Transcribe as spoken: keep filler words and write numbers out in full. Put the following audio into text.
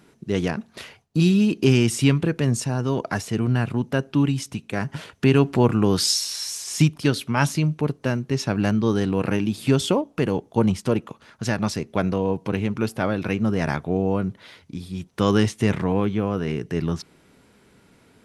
de allá. Y eh, siempre he pensado hacer una ruta turística, pero por los sitios más importantes, hablando de lo religioso, pero con histórico. O sea, no sé, cuando, por ejemplo, estaba el reino de Aragón y todo este rollo de, de los